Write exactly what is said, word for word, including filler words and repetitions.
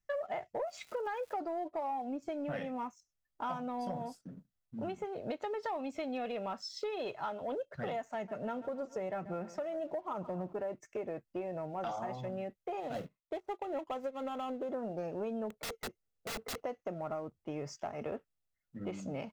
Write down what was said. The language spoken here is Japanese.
え、美味しくないかどうかはお店によります。はい、あの、あ、そうですね。お店にめちゃめちゃお店によりますし、あのお肉と野菜と何個ずつ選ぶ、はい、それにご飯どのくらいつけるっていうのをまず最初に言って、はい、でそこにおかずが並んでるんで上に乗っけて乗っけてってもらうっていうスタイルですね。